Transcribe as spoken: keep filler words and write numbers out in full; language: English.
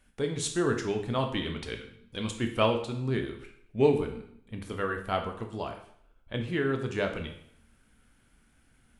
Things spiritual cannot be imitated. They must be felt and lived, woven into the very fabric of life. And here are the Japanese.